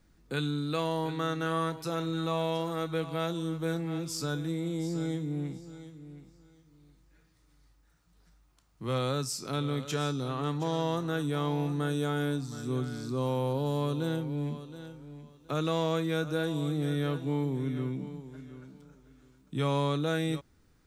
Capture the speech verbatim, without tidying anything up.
إلا من أتى الله بقلب سليم وأسألك الأمان يوم يعز الظالم على يدي يقول يا ليت